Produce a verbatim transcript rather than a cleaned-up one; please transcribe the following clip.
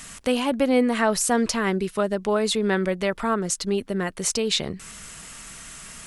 They had been in the house some time before the boys remembered their promise to meet them at the station.